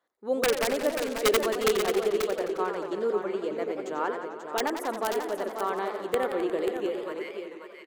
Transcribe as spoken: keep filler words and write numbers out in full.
உங்கள் வணிகத்தின் பெறுமதியை அதிகரிப்பதற்கான இன்னொரு வழி என்னவென்றால் பணம் சம்பாதிப்பதற்கான இதர வழிகளை தேடுவது.